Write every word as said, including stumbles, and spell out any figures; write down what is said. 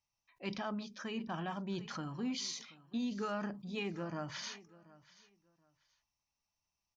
est arbitré par l'arbitre russe Igor Yegorov.